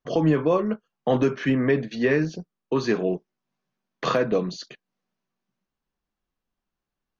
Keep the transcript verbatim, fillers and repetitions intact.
Premier vol en depuis Medvyezhe ozero, près d'Omsk.